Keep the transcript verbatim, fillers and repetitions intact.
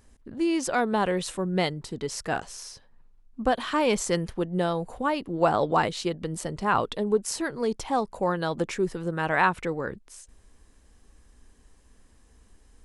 These are matters for men to discuss. But Hyacinth would know quite well why she had been sent out, and would certainly tell Coronel the truth of the matter afterwards.